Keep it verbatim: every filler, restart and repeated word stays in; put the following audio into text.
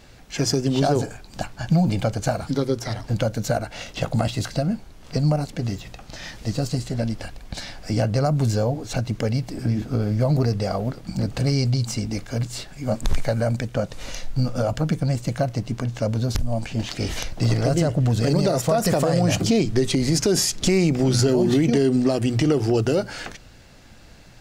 șase din Buzău. Da, nu, din toată țara. Din toată țara. Din toată țara. Și acum știți câte avem? Enumărați pe degete. Deci asta este realitatea. Iar de la Buzău s-a tipărit Ioan Gură de Aur, trei ediții de cărți pe care le am pe toate. Aproape că nu este carte tipărită la Buzău să nu am și în șchei. Deci relația cu Buzău păi nu, dar stați că avem un șchei. Deci există schei Buzăului de la Vintilă Vodă